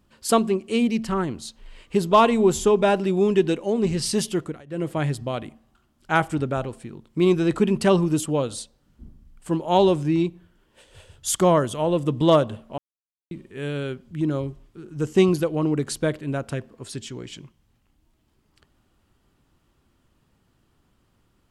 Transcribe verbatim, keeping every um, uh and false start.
something eighty times. His body was so badly wounded that only his sister could identify his body after the battlefield, meaning that they couldn't tell who this was from all of the scars, all of the blood, all of the, uh, you know, the things that one would expect in that type of situation.